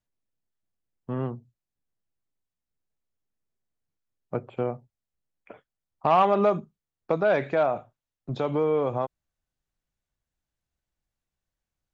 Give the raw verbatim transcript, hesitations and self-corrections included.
हम्म। अच्छा। हाँ मतलब, पता है क्या, जब हम